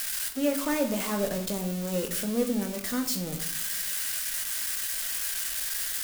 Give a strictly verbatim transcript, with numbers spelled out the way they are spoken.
We acquired the habit of dining late from living on the continent.